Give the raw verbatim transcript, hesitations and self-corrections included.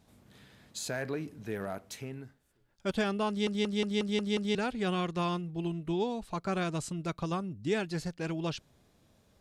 Sadly, there are ten. Öte yandan yeni yeni yeni yeni yeni yeniler yanardağın bulunduğu Fakarya adasında kalan diğer cesetlere ulaşmış.